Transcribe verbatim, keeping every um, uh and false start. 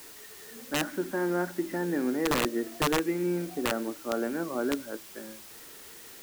مخصوصا وقتی چند نمونه برجسته ببینیم که در مکالمه غالب هستند.